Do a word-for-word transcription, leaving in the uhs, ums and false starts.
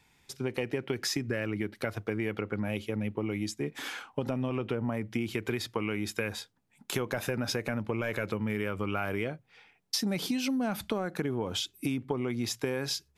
Στη δεκαετία του εξήντα έλεγε ότι κάθε παιδί έπρεπε να έχει ένα υπολογιστή, όταν όλο το εμ άι τι είχε τρεις υπολογιστές και ο καθένας έκανε πολλά εκατομμύρια δολάρια. Συνεχίζουμε αυτό ακριβώς. Οι υπολογιστές